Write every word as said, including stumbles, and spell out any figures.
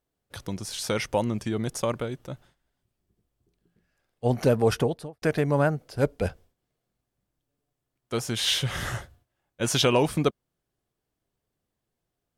Und es ist sehr spannend, hier mitzuarbeiten. Und äh, wo steht Software im Moment? Etwa? Das ist, es ist ein laufender